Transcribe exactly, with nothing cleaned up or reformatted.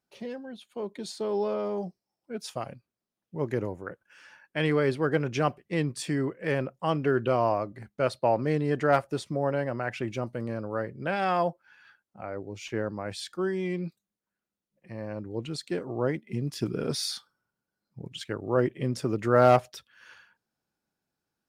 Camera's focus so low. It's fine. We'll get over it. Anyways, we're going to jump into an underdog Best Ball Mania draft this morning. I'm actually jumping in right now. I will share my screen and we'll just get right into this. We'll just get right into the draft.